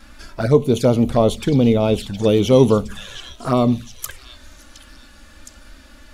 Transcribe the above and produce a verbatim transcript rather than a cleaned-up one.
I hope this doesn't cause too many eyes to glaze over. Um,